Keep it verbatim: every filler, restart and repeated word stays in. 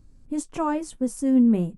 His choice was soon made.